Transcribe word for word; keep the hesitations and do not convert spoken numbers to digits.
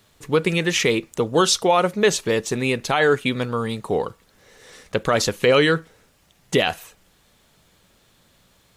whipping into shape the worst squad of misfits in the entire human Marine Corps. The price of failure? Death.